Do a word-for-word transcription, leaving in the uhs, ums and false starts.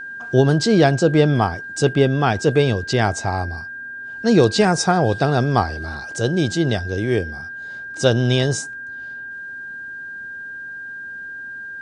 我们既然这边买这边卖，这边有价差嘛，那有价差我当然买嘛，整理近两个月嘛，整年